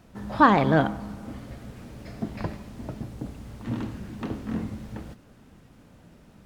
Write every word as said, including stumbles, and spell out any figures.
快乐。